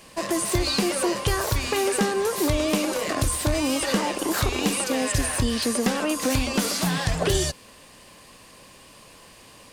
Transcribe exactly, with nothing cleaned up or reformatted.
Oppositions and girlfriends on the way. Our son is hiding home, stares to see just what we bring.